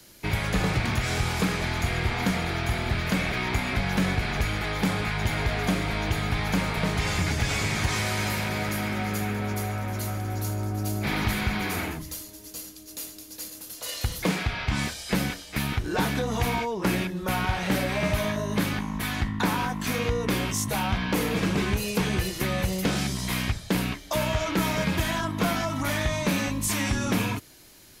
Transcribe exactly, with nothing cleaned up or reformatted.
Like a hole in my head, I couldn't stop believing. Oh, November rain too.